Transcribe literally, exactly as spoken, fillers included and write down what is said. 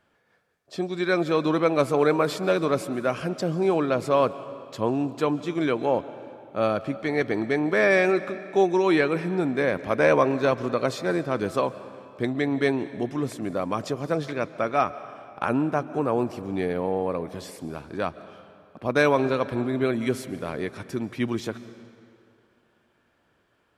친구들이랑 저 노래방 가서 오랜만에 신나게 놀았습니다. 한창 흥이 올라서 정점 찍으려고 아, 빅뱅의 뱅뱅뱅을 끝곡으로 예약을 했는데 바다의 왕자 부르다가 시간이 다 돼서 뱅뱅뱅 못 불렀습니다. 마치 화장실 갔다가 안 닦고 나온 기분이에요 라고 이렇게 하셨습니다. 자, 바다의 왕자가 뱅뱅뱅을 이겼습니다. 예, 같은 비읍으로 시작